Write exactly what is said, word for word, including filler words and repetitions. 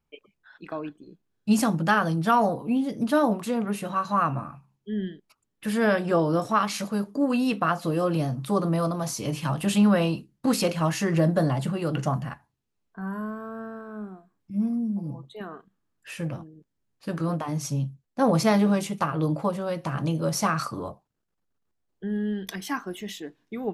一高一低。影响不大的。你知道我，你你知道我们之前不是学画画吗？嗯就是有的画师会故意把左右脸做的没有那么协调，就是因为不协调是人本来就会有的状态。啊，哦，嗯，这样，是的，嗯，所以不用担心。但我现在就会去打轮廓，就会打那个下颌。嗯，哎，下颌确实，因为我